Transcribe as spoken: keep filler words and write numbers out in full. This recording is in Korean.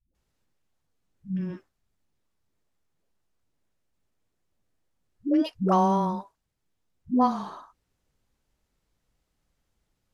음. 그니까. 와.